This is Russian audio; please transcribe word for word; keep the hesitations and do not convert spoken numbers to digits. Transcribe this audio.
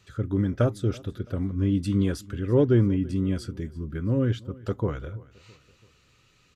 их аргументацию, что ты там наедине с природой, наедине с этой глубиной, что-то такое, да?